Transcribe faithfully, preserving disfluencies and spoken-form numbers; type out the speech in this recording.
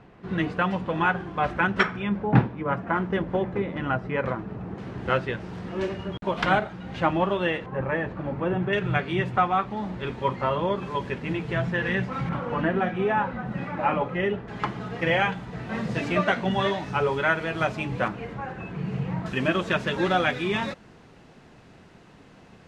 Necesitamos tomar bastante tiempo y bastante enfoque en la sierra. Gracias. Cortar chamorro de, de res. Como pueden ver, la guía está abajo. El cortador lo que tiene que hacer es poner la guía a lo que él crea, se sienta cómodo a lograr ver la cinta. Primero se asegura la guía.